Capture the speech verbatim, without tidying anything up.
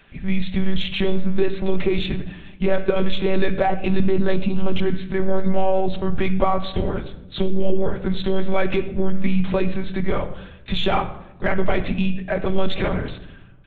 These students chose this location. You have to understand that back in the mid nineteen hundreds, there weren't malls or big box stores, so Woolworth and stores like it were the places to go, to shop, grab a bite to eat at the lunch counters.